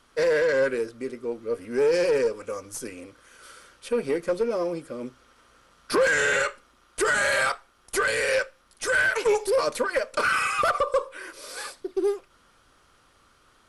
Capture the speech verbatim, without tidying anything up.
Baddest Billy Goat Gruff you ever done seen. So here he comes along, he come. Trip! Trip! Trip! Trip! Oops, I tripped.